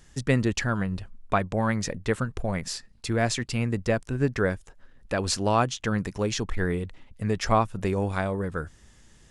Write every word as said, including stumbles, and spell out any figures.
has been determined by borings at different points to ascertain the depth of the drift that was lodged during the glacial period in the trough of the Ohio River.